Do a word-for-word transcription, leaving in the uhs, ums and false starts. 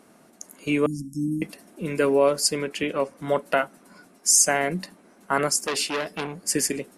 He was buried in the war cemetery of Motta, Saint Anastasia in Sicily.